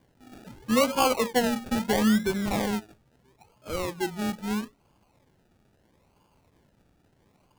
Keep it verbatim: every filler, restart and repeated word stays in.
Local authorities then denied uh, the duty